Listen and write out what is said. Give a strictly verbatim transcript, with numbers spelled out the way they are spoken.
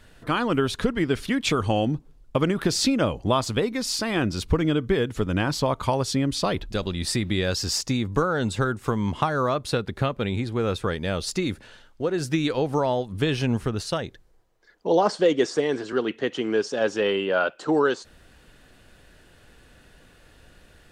Islanders could be the future home of a new casino. Las Vegas Sands is putting in a bid for the Nassau Coliseum site. W C B S's Steve Burns heard from higher-ups at the company. He's with us right now. Steve, what is the overall vision for the site? Well, Las Vegas Sands is really pitching this as a uh, tourist